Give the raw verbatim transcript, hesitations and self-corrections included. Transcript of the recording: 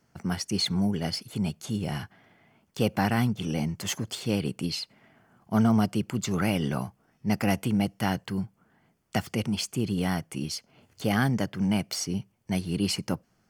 θαυμαστής μούλας γυναικεία και παράγγειλεν το σκουτιέρι της, ονόματι Πουτζουρέλο, να κρατεί μετά του τα φτερνιστήριά της και άντα του νέψει να γυρίσει το